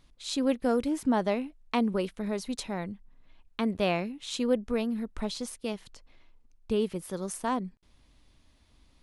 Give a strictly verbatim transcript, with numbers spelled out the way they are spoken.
She would go to his mother and wait for his return, and there she would bring her precious gift, David's little son.